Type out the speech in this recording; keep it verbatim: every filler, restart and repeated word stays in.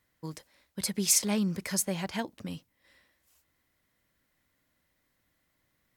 were to be slain because they had helped me.